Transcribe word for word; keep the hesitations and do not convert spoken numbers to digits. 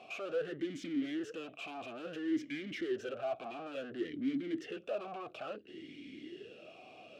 So there have been some nasty casual injuries and trades that have happened in the N B A. We're going to take that into account.